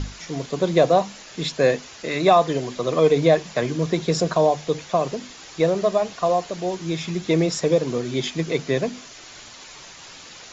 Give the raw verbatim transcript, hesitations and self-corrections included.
yumurtadır ya da işte e, yağlı yumurtadır. Öyle yer, yani yumurtayı kesin kahvaltıda tutardım. Yanında ben kahvaltıda bol yeşillik yemeyi severim, böyle yeşillik eklerim.